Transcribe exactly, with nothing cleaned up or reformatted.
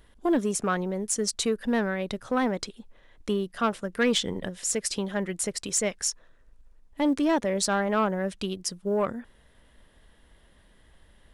One of these monuments is to commemorate a calamity, the conflagration of sixteen sixty-six, and the others are in honor of deeds of war.